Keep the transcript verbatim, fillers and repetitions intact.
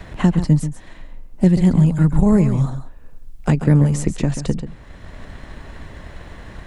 Habitants, evidently arboreal, I grimly suggested.